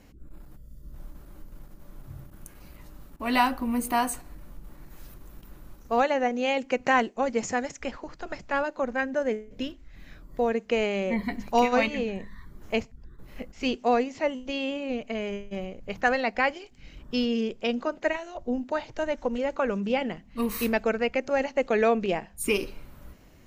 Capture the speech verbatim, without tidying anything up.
Hola, ¿cómo estás? Hola Daniel, ¿qué tal? Oye, sabes que justo me estaba acordando de ti porque Qué bueno. hoy, es- sí, hoy salí, eh, estaba en la calle y he encontrado un puesto de comida colombiana y Uf, me acordé que tú eres de Colombia. sí.